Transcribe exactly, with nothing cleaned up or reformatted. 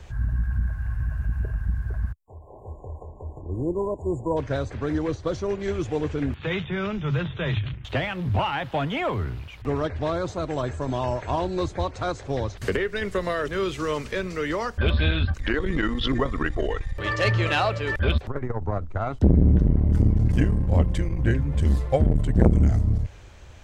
We interrupt this broadcast to bring you a special news bulletin. Stay tuned to this station. Stand by for news. Direct via satellite from our on-the-spot task force. Good evening from our newsroom in New York. This is Daily News and Weather Report. We take you now to this radio broadcast. You are tuned in to All Together Now.